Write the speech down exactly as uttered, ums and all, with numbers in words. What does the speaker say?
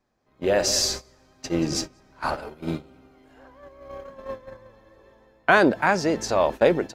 Yes, 'tis Halloween. And as it's our favourite